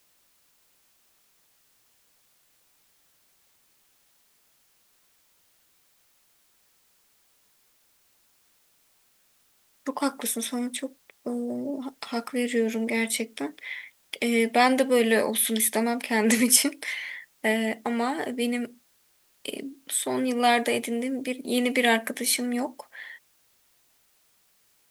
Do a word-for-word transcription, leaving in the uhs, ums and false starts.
Çok haklısın, sana çok, ııı, ha hak veriyorum gerçekten. Eee, ben de böyle olsun istemem kendim için. Eee, ama benim, eee, son yıllarda edindiğim bir yeni bir arkadaşım yok.